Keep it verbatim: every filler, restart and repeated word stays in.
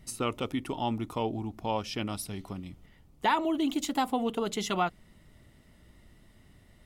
استارتاپی تو آمریکا و اروپا شناسایی کنیم؟ در مورد اینکه چه تفاوت با چه شباهت